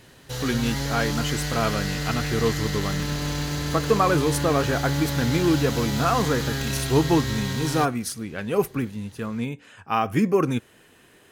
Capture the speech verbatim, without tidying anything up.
ovplyvniť aj naše správanie a naše rozhodovanie. Faktom ale zostáva, že ak by sme my ľudia boli naozaj takí slobodní, nezávislí a neovplyvniteľní a výborní